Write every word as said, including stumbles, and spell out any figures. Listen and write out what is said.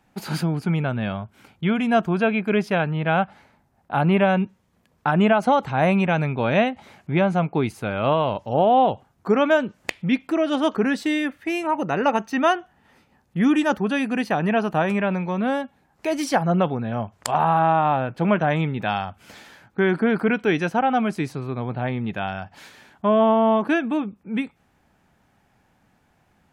웃어서 웃음이 나네요. 유리나 도자기 그릇이 아니라 아니란 아니라서 다행이라는 거에 위안 삼고 있어요. 어, 그러면 미끄러져서 그릇이 휘잉 하고 날아갔지만 유리나 도자기 그릇이 아니라서 다행이라는 거는 깨지지 않았나 보네요. 와, 정말 다행입니다. 그, 그 그릇도 이제 살아남을 수 있어서 너무 다행입니다. 어, 그, 뭐, 미,